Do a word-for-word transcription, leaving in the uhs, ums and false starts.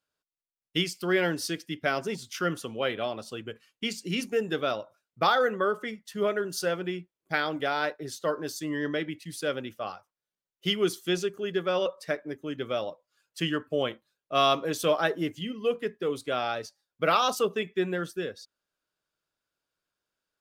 He's three hundred sixty pounds. He needs to trim some weight, honestly, but he's he's been developed. Byron Murphy, two hundred seventy pound guy, is starting his senior year, maybe two seventy-five. He was physically developed, technically developed, to your point. Um, and so I, if you look at those guys, but I also think then there's this.